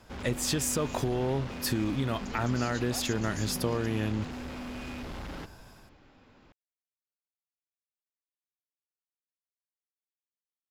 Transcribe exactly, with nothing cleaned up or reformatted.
It's just so cool to, you know, I'm an artist, you're an art historian.